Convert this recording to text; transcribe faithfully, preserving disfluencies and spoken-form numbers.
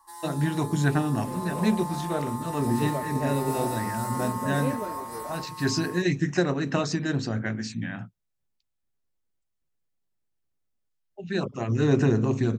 bir bin dokuz yüze falan aldım. Yani bir bin dokuz yüz civarlarında Çok alabileceğin en iyi farklı. arabalardan ya. Ben yani açıkçası elektrikli arabayı tavsiye ederim sana kardeşim ya. O fiyatlarda evet evet o fiyat.